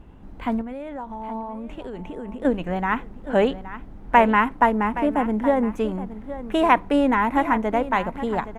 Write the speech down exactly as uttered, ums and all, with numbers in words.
แพนยังไม่ได้ลองที่อื่นที่อื่นที่อื่นอีกเลยนะเฮ้ยไปไหมไปไหมพี่ไปเป็นเพื่อนจริงพี่แฮปปี้นะถ้าทันจะได้ไปกับพี่อ่ะ